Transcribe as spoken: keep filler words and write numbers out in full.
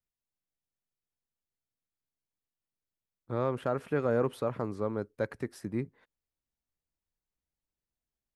اه مش عارف ليه غيروا بصراحة نظام التاكتكس دي.